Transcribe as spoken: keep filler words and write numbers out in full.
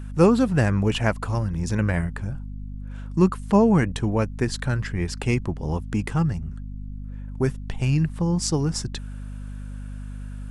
Those of them which have colonies in America look forward to what this country is capable of becoming with painful solicitude.